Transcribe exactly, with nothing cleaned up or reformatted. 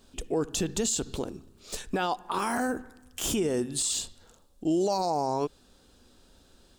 or to discipline. Now, our kids long